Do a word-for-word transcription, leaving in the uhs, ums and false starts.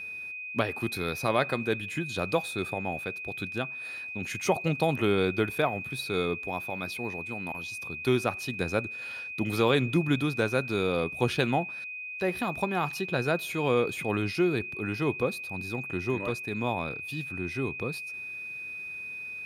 Bah écoute, heu, ça va comme d'habitude, j'adore ce format en fait pour tout te dire. Donc je suis toujours content de le de le faire. En plus, heu, pour information, aujourd'hui on enregistre deux articles d'Azad. Donc vous aurez une double dose d'Azad, heu, prochainement. Tu as écrit un premier article Azad sur, heu, sur le jeu et le jeu au poste en disant que le jeu au Ouais. poste est mort, heu, vive le jeu au poste.